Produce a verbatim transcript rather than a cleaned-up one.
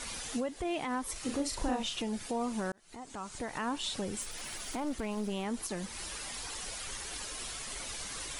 Would they ask this question for her at Doctor Ashley's and bring the answer?